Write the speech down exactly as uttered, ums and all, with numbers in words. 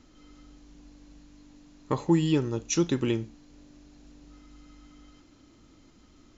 охуенно че ты блин